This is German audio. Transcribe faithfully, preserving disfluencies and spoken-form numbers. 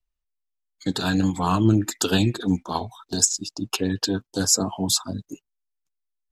Mit einem warmen Getränk im Bauch lässt sich die Kälte besser aushalten.